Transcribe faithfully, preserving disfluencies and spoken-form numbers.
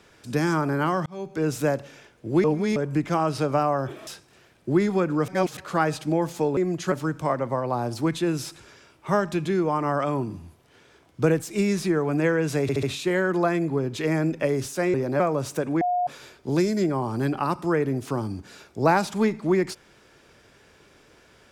down. And our hope is that we would, because of our, we would reflect Christ more fully in every part of our lives, which is hard to do on our own. But it's easier when there is a shared language and a saying and else that we are leaning on and operating from. Last week, we